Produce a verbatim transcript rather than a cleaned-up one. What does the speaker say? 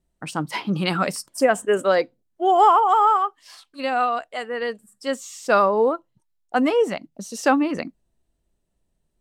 or something, you know, it's just this like, whoa, you know, and then it's just so amazing. It's just so amazing.